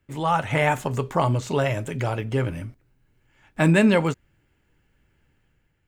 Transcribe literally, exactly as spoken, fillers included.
Lot half of the promised land that God had given him. And then there was